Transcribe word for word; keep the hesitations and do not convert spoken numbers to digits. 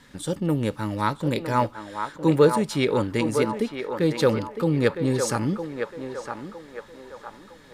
sản xuất nông nghiệp hàng hóa công nghệ cao, cùng với duy trì ổn định diện tích cây trồng công nghiệp như sắn.